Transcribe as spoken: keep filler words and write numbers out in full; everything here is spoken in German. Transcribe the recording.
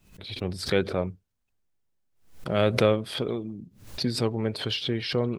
nicht nur das Geld haben. Äh, da, f- dieses Argument verstehe ich schon.